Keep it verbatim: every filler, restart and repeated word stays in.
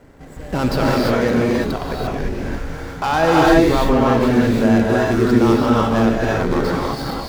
I'm sorry, I'm sorry, I'm going to talk about it. I should probably mention that that is not, not that bad of a